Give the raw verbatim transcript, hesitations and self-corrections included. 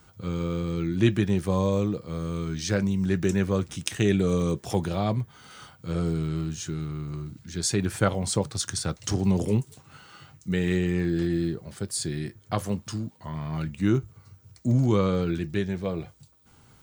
euh, les bénévoles, euh, j'anime les bénévoles qui créent le programme. Euh, je, j'essaye de faire en sorte à ce que ça tourne rond. Mais en fait, c'est avant tout un lieu où euh, les bénévoles